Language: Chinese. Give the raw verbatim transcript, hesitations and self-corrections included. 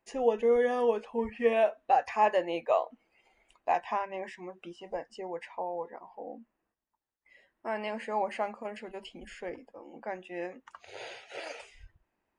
其实我就让我同学把他的那个把他那个什么笔记本借我抄，然后啊那个时候我上课的时候就挺水的，我感觉